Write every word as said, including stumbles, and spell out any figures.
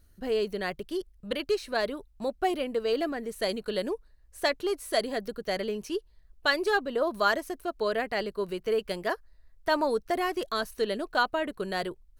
డెబ్బైఐదు నాటికి, బ్రిటిష్ వారు ముప్పై రెండు వేల మంది సైనికులను సట్లెజ్ సరిహద్దుకు తరలించి, పంజాబులో వారసత్వ పోరాటాలకు వ్యతిరేకంగా తమ ఉత్తరాది ఆస్తులను కాపాడుకున్నారు.